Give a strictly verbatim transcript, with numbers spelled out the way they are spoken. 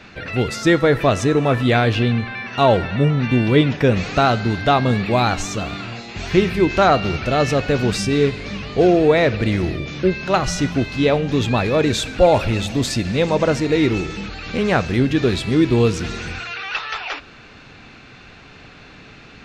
Você vai fazer uma viagem ao mundo encantado da Manguaça. Reviltado traz até você O Ébrio, o clássico que é um dos maiores porres do cinema brasileiro, em abril de dois mil e doze.